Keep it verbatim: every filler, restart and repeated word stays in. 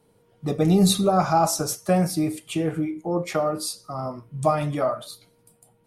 The peninsula has extensive cherry orchards and vineyards.